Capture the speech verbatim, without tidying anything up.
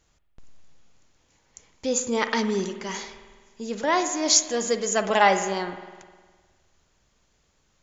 Песня Америка. Евразия, что за безобразие?